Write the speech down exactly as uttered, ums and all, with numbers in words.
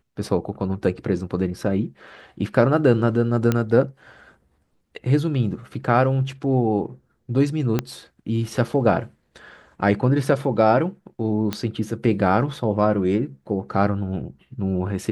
O pessoal colocou num tanque pra eles não poderem sair. E ficaram nadando, nadando, nadando, nadando. Resumindo, ficaram tipo dois minutos e se afogaram. Aí quando eles se afogaram, os cientistas pegaram, salvaram ele, colocaram no, no